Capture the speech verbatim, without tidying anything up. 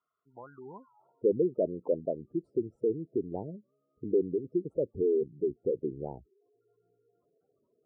Bó lúa rồi mới gặm còn bằng chút xương sớm trên lá, lên đến chiếc xe thề để trở về nhà.